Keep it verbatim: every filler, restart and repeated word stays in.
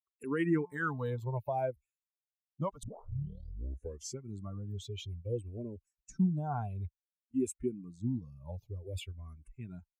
radio airwaves, one oh five. Nope, it's one oh five point seven is my radio station in Bozeman. one oh two point nine E S P N Missoula, all throughout western Montana.